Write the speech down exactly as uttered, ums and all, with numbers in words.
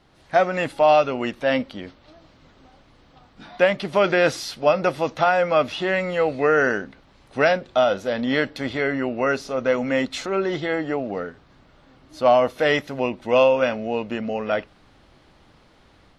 Heavenly Father, we thank you. Thank you for this wonderful time of hearing your word. Grant us an ear to hear your word so that we may truly hear your word. So our faith will grow and will be more like